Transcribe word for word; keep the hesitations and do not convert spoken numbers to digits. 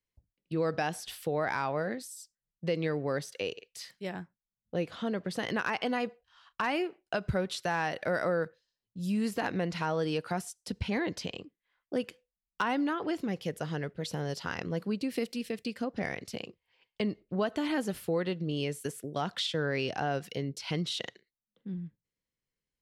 your best four hours than your worst eight. Yeah. Like one hundred percent. And I, and I, I approach that or, or use that mentality across to parenting. Like, I'm not with my kids one hundred percent of the time. Like, we do fifty-fifty co-parenting. And what that has afforded me is this luxury of intention. Mm.